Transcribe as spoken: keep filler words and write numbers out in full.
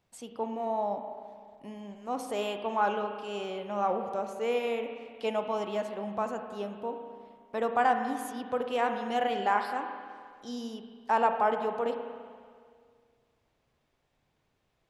así como, mm, no sé, como algo que no da gusto hacer, que no podría ser un pasatiempo, pero para mí sí, porque a mí me relaja y a la par yo, por